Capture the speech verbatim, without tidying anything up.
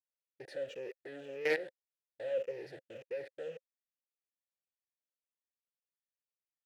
potential easier. Happen is a projection.